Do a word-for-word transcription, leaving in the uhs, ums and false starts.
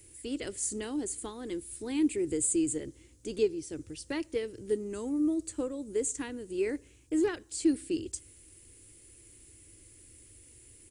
feet of snow has fallen in Flandreau this season. To give you some perspective, the normal total this time of year is about two feet.